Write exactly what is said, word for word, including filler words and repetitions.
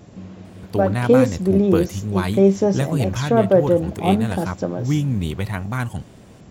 ประตูหน้าบ้านเนี่ยถูกเปิดทิ้งไว้แล้วก็เห็นภาพยาโทษของตัวเองนั่นแหละครับวิ่งหนีไปทางบ้านของ